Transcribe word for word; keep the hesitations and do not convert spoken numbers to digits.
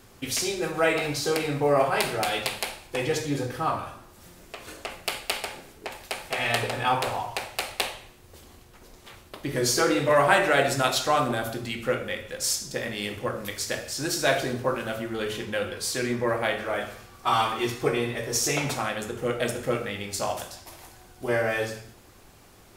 You've seen them writing sodium borohydride, they just use a comma and an alcohol. Because sodium borohydride is not strong enough to deprotonate this to any important extent. So this is actually important enough, you really should know this. Sodium borohydride um, is put in at the same time as the, pro as the protonating solvent. Whereas